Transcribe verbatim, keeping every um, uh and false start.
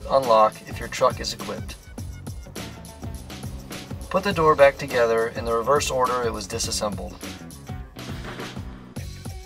unlock if your truck is equipped. Put the door back together in the reverse order it was disassembled.